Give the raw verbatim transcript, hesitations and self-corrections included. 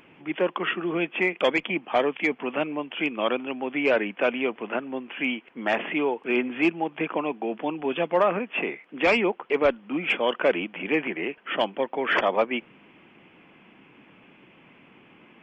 বিতর্ক শুরু হয়েছে। তবে কি ভারতীয় প্রধানমন্ত্রী নরেন্দ্র মোদী আর ইতালীয় প্রধানমন্ত্রী ম্যাসিও রেনজির মধ্যে কোনো গোপন বোঝাপড়া হয়েছে? যাই হোক, এবার দুই সরকারই ধীরে ধীরে সম্পর্ক স্বাভাবিক